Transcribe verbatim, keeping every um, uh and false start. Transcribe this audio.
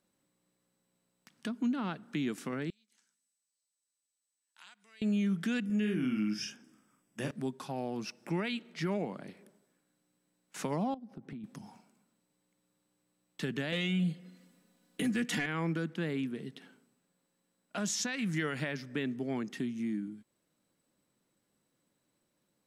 Do not be afraid. I bring you good news that will cause great joy for all the people. Today, in the town of David, a Savior has been born to you.